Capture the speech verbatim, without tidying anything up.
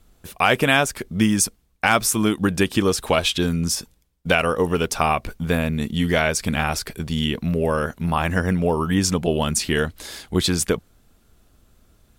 If I can ask these absolute ridiculous questions that are over the top, then you guys can ask the more minor and more reasonable ones here, which is that